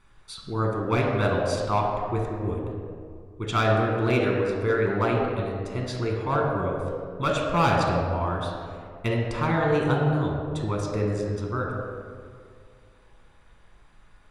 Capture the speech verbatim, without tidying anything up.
were of white metal stocked with wood, which I learned later was very light and intensely hard growth, much prized on Mars, and entirely unknown to us denizens of Earth.